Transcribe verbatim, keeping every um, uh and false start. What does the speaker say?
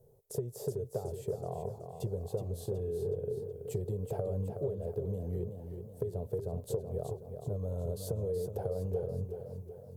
这一次的大选啊，基本上是决定台湾未来的命运，非常非常重要。那么，身为台湾人，